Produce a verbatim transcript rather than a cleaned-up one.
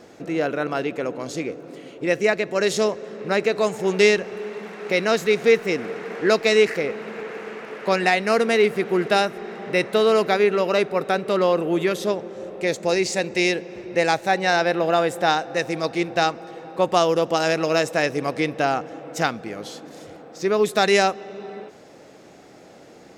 y al Real Madrid que lo consigue. Y decía que por eso no hay que confundir, que no es difícil lo que dije, con la enorme dificultad de todo lo que habéis logrado y, por tanto, lo orgulloso que os podéis sentir de la hazaña de haber logrado esta decimoquinta Copa de Europa, de haber logrado esta decimoquinta Champions. Sí me gustaría